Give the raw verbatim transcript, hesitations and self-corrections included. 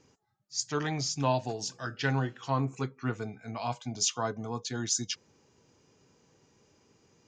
Stirling's novels are generally conflict-driven and often describe military situations.